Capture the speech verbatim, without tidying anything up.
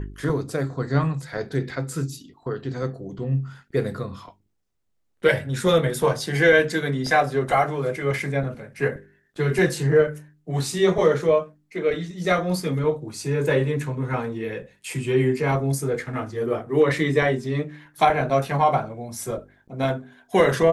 只有再扩张，才对他自己或者对他的股东变得更好。对，你说的没错，其实这个你一下子就抓住了这个事件的本质，就这其实股息或者说这个一一家公司有没有股息，在一定程度上也取决于这家公司的成长阶段。如果是一家已经发展到天花板的公司，那或者说